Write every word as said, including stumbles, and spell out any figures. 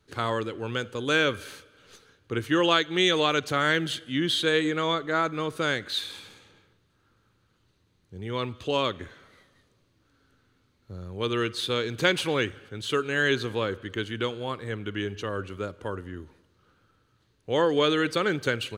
power that we're meant to live. But if you're like me, a lot of times, you say, you know what, God, no thanks. And you unplug. Uh, whether it's uh, intentionally in certain areas of life because you don't want him to be in charge of that part of you. Or whether it's unintentionally.